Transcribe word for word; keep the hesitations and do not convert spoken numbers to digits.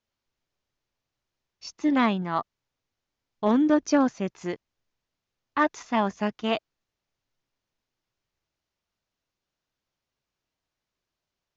室内の温度調節、暑さを避け、